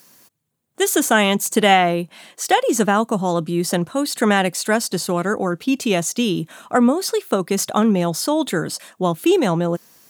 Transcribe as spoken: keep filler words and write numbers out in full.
This is Science Today. Studies of alcohol abuse and post-traumatic stress disorder, or P T S D, are mostly focused on male soldiers, while female military